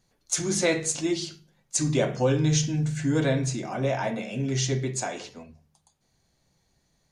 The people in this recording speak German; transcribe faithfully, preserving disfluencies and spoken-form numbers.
Zusätzlich zu der polnischen führen sie alle eine englische Bezeichnung.